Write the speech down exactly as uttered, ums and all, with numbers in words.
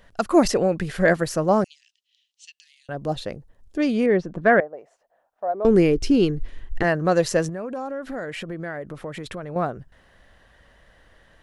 "Of course it won't be for ever so long yet," said Diana, blushing. "Three years at the very least, for I'm only eighteen, and Mother says no daughter of hers shall be married before she's twenty-one."